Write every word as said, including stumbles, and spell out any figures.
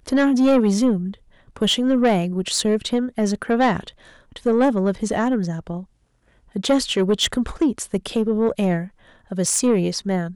Thénardier resumed, pushing the rag which served him as a cravat to the level of his Adam's apple, a gesture which completes the capable air of a serious man.